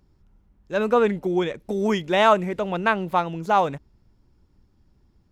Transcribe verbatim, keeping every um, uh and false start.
แล้วมันก็เป็นกูเนี่ยกูอีกแล้วที่ต้องมานั่งฟังมึงเศร้าเนี่ย